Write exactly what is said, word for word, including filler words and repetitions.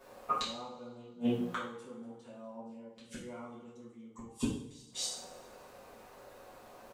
Well, then they, they go to a motel there and figure out how to get their vehicle fixed.